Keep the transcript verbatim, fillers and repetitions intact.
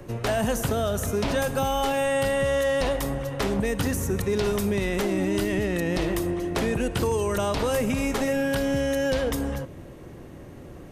एहसास जगाए तूने जिस दिल में, फिर तोड़ा वही दिल